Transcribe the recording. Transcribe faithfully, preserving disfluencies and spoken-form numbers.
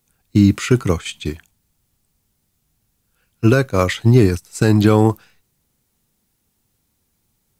i przykrości. Lekarz nie jest sędzią